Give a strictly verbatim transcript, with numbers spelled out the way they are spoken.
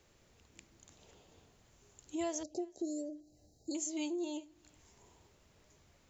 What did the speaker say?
я затупил извини